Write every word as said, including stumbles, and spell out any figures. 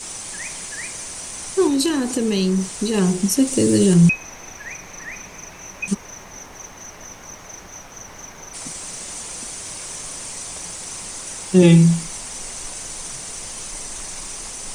Não, já também. Já, com certeza já. Sim.